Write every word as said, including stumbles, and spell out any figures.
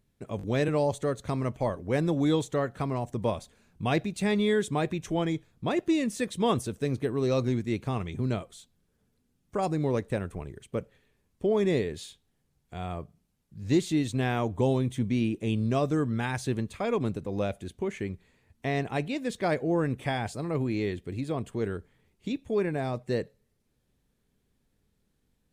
of when it all starts coming apart, when the wheels start coming off the bus. Might be ten years, might be twenty, might be in six months if things get really ugly with the economy. Who knows? Probably more like ten or twenty years. But point is, uh, this is now going to be another massive entitlement that the left is pushing. And I give this guy Oren Cass, I don't know who he is, but he's on Twitter. He pointed out that